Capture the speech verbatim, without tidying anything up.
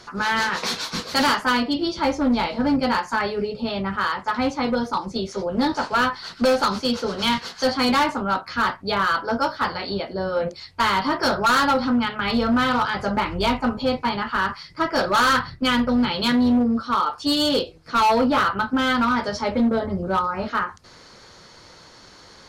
มากกระดาษทรายที่พี่ใช้ส่วนใหญ่ถ้าเป็นกระดาษทรายยูริเทนนะคะจะให้ใช้เบอร์สองสี่ศูนย์เนื่องจากว่าเบอร์สองสี่ศูนย์เนี่ยจะใช้ได้สำหรับขัดหยาบแล้วก็ขัดละเอียดเลยแต่ถ้าเกิดว่าเราทำงานไม้เยอะมากเราอาจจะแบ่งแยกจำเพศไปนะคะถ้าเกิดว่างานตรงไหนเนี่ยมีมุมขอบที่เขาหยาบมากๆเนาะอาจจะใช้เป็นเบอร์หนึ่งร้อยค่ะ